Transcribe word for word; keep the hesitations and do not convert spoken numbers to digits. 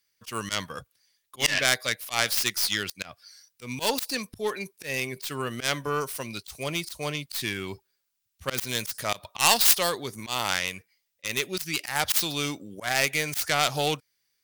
to remember. Going yeah. back like five, six years now. The most important thing to remember from the twenty twenty-two President's Cup, I'll start with mine, and it was the absolute wagon Scott Hold.